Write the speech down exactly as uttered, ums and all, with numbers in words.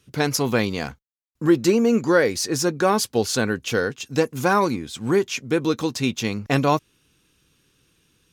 Pennsylvania. Redeeming Grace is a gospel-centered church that values rich biblical teaching and authenticity.